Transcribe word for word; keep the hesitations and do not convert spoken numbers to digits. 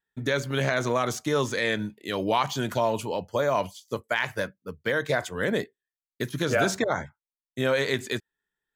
Desmond has a lot of skills, and you know, watching the college football playoffs, the fact that the Bearcats were in it, it's because yeah. of this guy. You know, it's it's